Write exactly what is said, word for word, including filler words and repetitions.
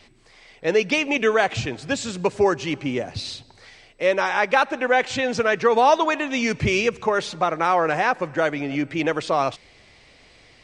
And they gave me directions. This is before G P S. And I, I got the directions, and I drove all the way to the U P. Of course, about an hour and a half of driving in the U P, never saw a